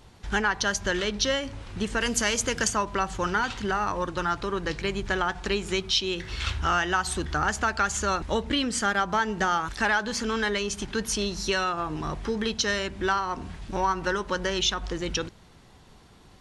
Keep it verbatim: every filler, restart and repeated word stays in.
În această lege, diferența este că s-au plafonat la ordonatorul de credite la treizeci la sută. Asta ca să oprim sarabanda care a dus în unele instituții publice la o anvelopă de șaptezeci.